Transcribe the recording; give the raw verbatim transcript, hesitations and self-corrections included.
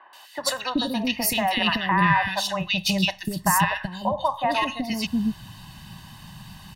Se o produto tem que ser entregue na caixa, com etiqueta fixada ou qualquer outro dispositivo.